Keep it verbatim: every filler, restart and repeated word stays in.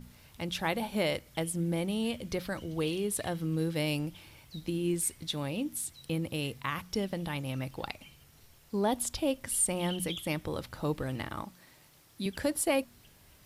and try to hit as many different ways of moving these joints in an active and dynamic way. Let's take Sam's example of Cobra now. You could say,